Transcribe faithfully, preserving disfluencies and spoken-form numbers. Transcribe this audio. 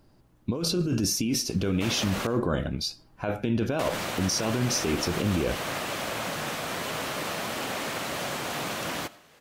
Most of the deceased donation programs have been developed in southern states of India.